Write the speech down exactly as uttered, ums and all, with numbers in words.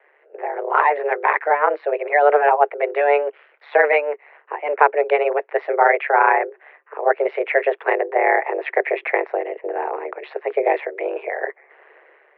their lives and their backgrounds, so we can hear a little bit about what they've been doing, serving uh, in Papua New Guinea with the Simbari tribe, uh, working to see churches planted there, and the scriptures translated into that language. So thank you guys for being here.